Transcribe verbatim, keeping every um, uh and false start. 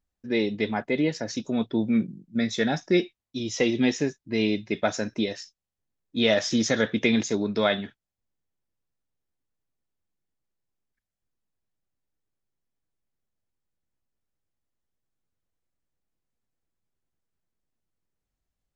de, de materias, así como tú m- mencionaste, y seis meses de, de pasantías. Y así se repite en el segundo año.